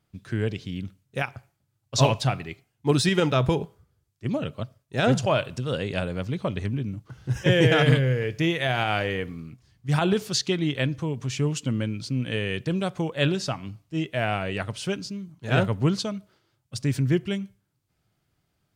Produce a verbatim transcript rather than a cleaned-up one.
kører det hele. Ja. Og så og optager vi det ikke. Må du sige, hvem der er på? Det må jeg da godt. Ja. Det tror jeg, det ved jeg ikke. Jeg har da i hvert fald ikke holdt det hemmeligt endnu. øh, det er, øh, vi har lidt forskellige an på, på showsene, men sådan, øh, dem der er på alle sammen, det er Jakob Svendsen, ja. Jakob Wilson og Stefan Wibling.